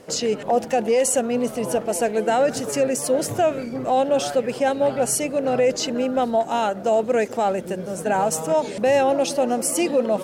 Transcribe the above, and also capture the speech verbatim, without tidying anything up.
Od kad jesam ministrica pa sagledavajući cijeli sustav, ono što bih ja mogla sigurno reći, mi imamo a dobro i kvalitetno zdravstvo, b ono što nam sigurno